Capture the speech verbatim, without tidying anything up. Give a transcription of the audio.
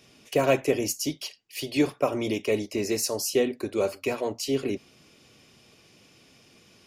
Caractéristiques figurent parmi les qualités essentielles que doivent garantir les